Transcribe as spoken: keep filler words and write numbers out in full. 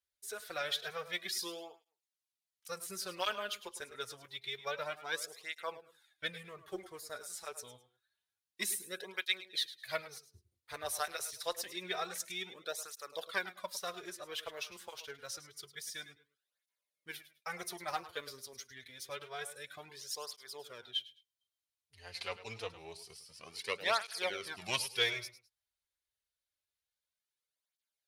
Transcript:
ist der vielleicht einfach wirklich so, sonst sind es so neunundneunzig Prozent oder so, wo die geben, weil du halt weißt, okay, komm, wenn du nur einen Punkt holst, dann ist es halt so. Ist nicht unbedingt, ich kann, kann auch sein, dass die trotzdem irgendwie alles geben und dass das dann doch keine Kopfsache ist, aber ich kann mir schon vorstellen, dass du mit so ein bisschen mit angezogener Handbremse in so ein Spiel gehst, weil du weißt, ey komm, die Saison ist sowieso fertig. Ja, ich glaube, unterbewusst ist das. Also ich glaube nicht, ja, dass ja, du das ja. bewusst denkst.